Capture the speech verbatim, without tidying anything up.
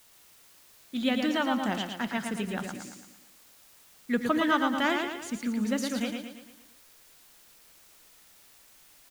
Il y a deux avantages à faire cet exercice. Le premier avantage, c'est que vous vous assurez